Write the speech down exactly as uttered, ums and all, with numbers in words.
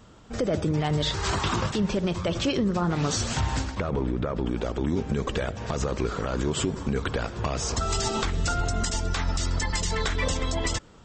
də dinlənir. İnternetdəki ünvanımız w w w nöqtə azadlıq radiosu nöqtə az.